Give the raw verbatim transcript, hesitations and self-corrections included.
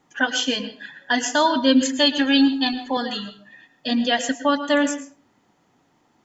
fraction. I saw them staggering and falling, and their supporters